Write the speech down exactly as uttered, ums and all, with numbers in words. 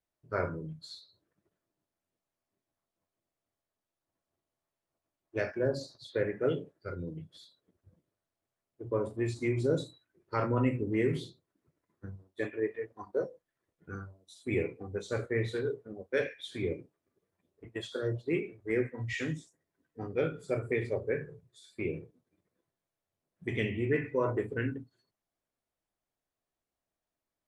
harmonics. Laplace spherical harmonics, because this gives us harmonic waves uh, generated on the uh, sphere, on the surface of a sphere. It describes the wave functions on the surface of a sphere. We can give it for different